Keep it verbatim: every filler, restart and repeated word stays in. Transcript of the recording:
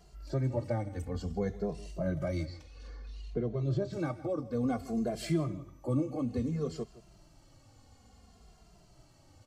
son importantes, por supuesto, para el país. Pero cuando se hace un aporte a una fundación con un contenido social,